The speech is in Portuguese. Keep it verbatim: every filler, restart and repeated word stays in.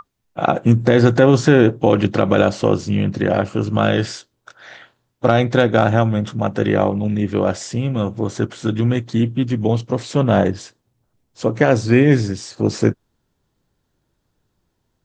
Ah, em tese, até você pode trabalhar sozinho, entre aspas, mas para entregar realmente o material num nível acima, você precisa de uma equipe de bons profissionais. Só que às vezes você